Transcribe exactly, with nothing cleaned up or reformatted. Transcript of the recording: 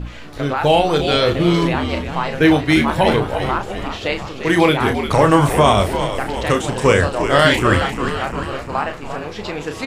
Call and uh, who they will be caller. What do you want to do? Caller number five, Coach LeClaire. All right.